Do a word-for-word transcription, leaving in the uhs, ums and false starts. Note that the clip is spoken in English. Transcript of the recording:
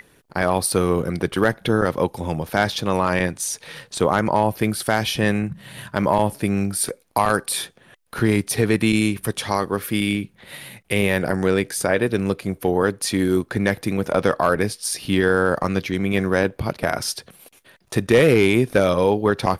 I also am the director of Oklahoma Fashion Alliance. So I'm all things fashion. I'm all things art, creativity, photography, and I'm really excited and looking forward to connecting with other artists here on the Dreaming in Red podcast. Today, though, we're talking